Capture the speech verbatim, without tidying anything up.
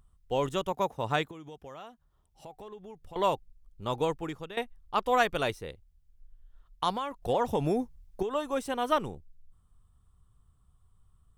পৰ্যটকক সহায় কৰিব পৰা সকলোবোৰ ফলক নগৰ পৰিষদে আঁতৰাই পেলাইছে। আমাৰ কৰসমূহ ক'লৈ গৈছে নাজানো।